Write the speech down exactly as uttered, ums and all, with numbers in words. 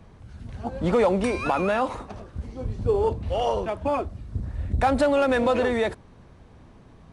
이거 연기 맞나요? 이거 있어. 어. 자, 컷. 깜짝 놀란 멤버들을 위해